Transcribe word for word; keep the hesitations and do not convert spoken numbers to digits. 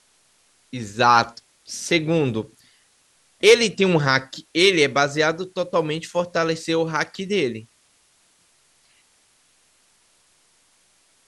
Exato. Segundo, ele tem um hack, ele é baseado totalmente em fortalecer o hack dele.